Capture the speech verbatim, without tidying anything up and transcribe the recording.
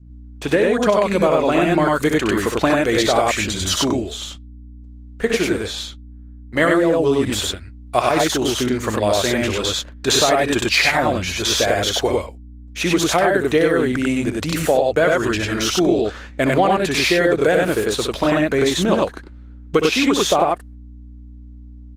Today we're talking about a landmark victory for plant-based options in schools. Picture this. Marielle Williamson, a high school student from Los Angeles, decided to challenge the status quo. She was tired of dairy being the default beverage in her school and wanted to share the benefits of plant-based milk. But she was stopped